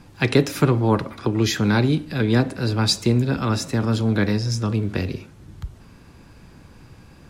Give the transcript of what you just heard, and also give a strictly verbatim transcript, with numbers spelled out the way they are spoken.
Aquest fervor revolucionari aviat es va estendre a les terres hongareses de l'Imperi.